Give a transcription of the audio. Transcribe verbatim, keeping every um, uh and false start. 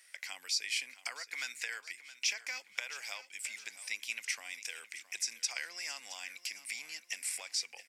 a conversation, I recommend therapy. Check out BetterHelp if you've been thinking of trying therapy. It's entirely online, convenient, and flexible.